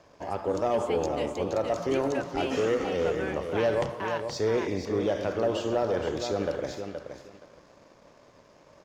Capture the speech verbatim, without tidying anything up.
acordado con contratación a que eh, en los pliegos se incluya esta cláusula de revisión de precios.